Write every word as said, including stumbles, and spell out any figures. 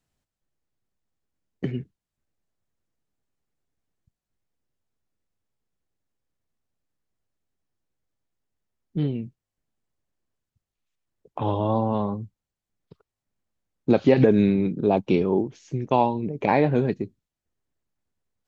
Ừ. Ồ, lập gia đình là kiểu sinh con để cái các thứ hả chị?